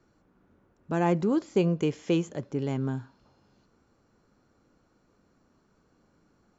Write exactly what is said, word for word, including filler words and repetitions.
But I do think they face a dilemma.